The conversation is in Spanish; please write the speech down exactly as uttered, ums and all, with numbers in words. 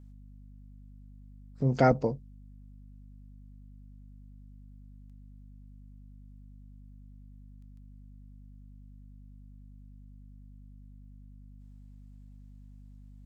Un capo.